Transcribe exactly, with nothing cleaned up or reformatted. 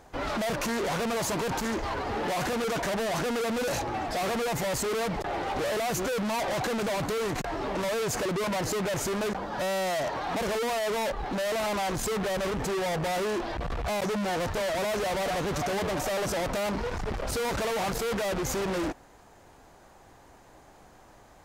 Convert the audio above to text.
markii wax ka mid ah sonkortii wax ka mid ah kabo wax ka mid ah milix wax ka mid ah faasuurad ilaa sideed nooc oo ka mid ah cuntooyinka noocyada kala duwan baan soo gaarsiinay marka loo eego meelahan aan soo gaarnay runtii waa baahi aad u muuqato oo colaad iyo abaar ka jirta waddanka saa la socotaan sidoo kale waxaan soo gaadhsiinay